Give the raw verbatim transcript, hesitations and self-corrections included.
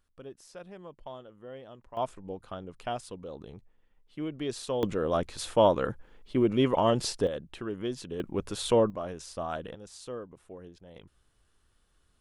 but it set him upon a very unprofitable kind of castle-building. He would be a soldier like his father. He would leave Arnstead to revisit it with the sword by his side and a sir before his name.